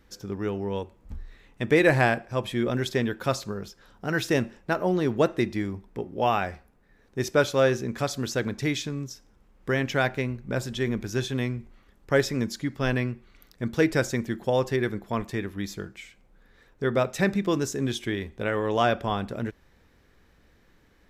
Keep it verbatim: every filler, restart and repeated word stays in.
to the real world. And Beta Hat helps you understand your customers, understand not only what they do, but why. They specialize in customer segmentations, brand tracking, messaging and positioning, pricing and S K U planning, and playtesting through qualitative and quantitative research. There are about ten people in this industry that I rely upon to understand.